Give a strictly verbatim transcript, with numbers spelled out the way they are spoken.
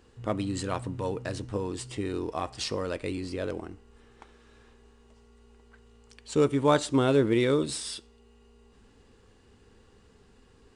Probably use it off a boat as opposed to off the shore like I used the other one. So if you've watched my other videos,